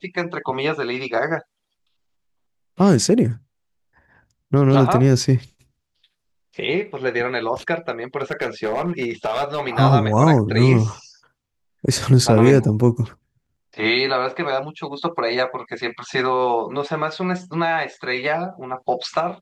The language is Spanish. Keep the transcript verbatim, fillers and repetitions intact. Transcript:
chica, entre comillas, de Lady Gaga. Ah, ¿en serio? No, no lo tenía Ajá. así. Sí, pues le dieron el Oscar también por esa canción y estaba Ah, nominada a Mejor wow, no. Actriz. Eso no La sabía nomin- tampoco. Sí, la verdad es que me da mucho gusto por ella porque siempre ha sido, no sé, más una, es- una estrella, una popstar